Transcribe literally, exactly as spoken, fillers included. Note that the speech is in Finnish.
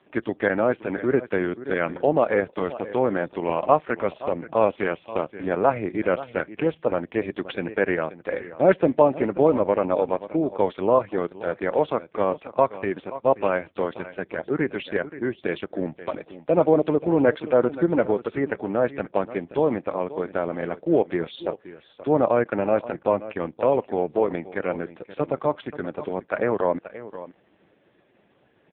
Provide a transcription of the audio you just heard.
tukee naisten yrittäjyyttä ja omaehtoista toimeentuloa Afrikassa, Aasiassa ja Lähi-idässä kestävän kehityksen periaatteilla. Naisten pankin voimavarana ovat kuukausilahjoittajat ja osakkaat, aktiiviset vapaaehtoiset sekä yritys- ja yhteisökumppanit. Tänä vuonna tuli kuluneeksi täydet kymmenen vuotta siitä, kun Naisten pankin toiminta alkoi täällä meillä Kuopiossa. Tuona aikana Naisten pankki on talkoon voimin kerännyt sata kaksikymmentätuhatta euroa